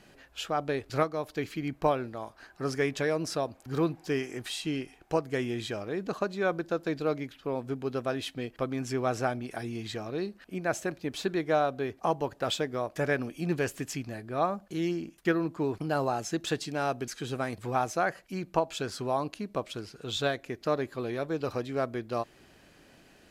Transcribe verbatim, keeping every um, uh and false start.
szłaby drogą w tej chwili polną, rozgraniczającą grunty wsi Podgaj Jeziory. Dochodziłaby do tej drogi, którą wybudowaliśmy pomiędzy Łazami a Jeziory i następnie przebiegałaby obok naszego terenu inwestycyjnego i w kierunku na Łazy przecinałaby skrzyżowanie w Łazach i poprzez łąki, poprzez rzeki, tory kolejowe dochodziłaby do